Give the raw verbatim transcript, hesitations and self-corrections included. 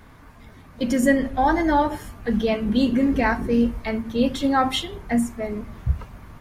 It is an on and off, again vegan cafe and catering option as well.